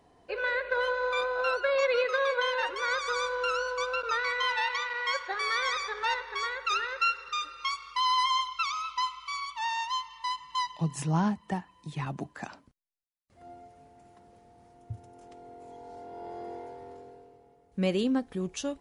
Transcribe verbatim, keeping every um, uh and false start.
Od zlata jabuka. Meri ima ključo